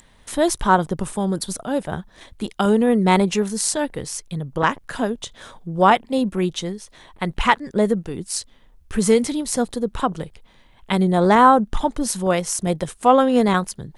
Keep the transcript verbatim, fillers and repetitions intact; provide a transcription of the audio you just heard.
First part of the performance was over, the owner and manager of the circus, in a black coat, white knee breeches, and patent leather boots, presented himself to the public, and in a loud, pompous voice made the following announcement